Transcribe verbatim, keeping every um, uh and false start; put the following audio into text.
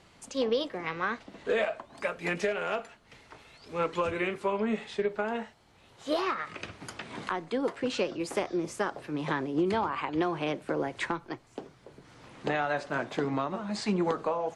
It's T V, Grandma. Yeah, got the antenna up. You want to plug it in for me, Sugar Pie? Yeah. I do appreciate you setting this up for me, honey. You know I have no head for electronics. Now, that's not true, Mama. I've seen you work all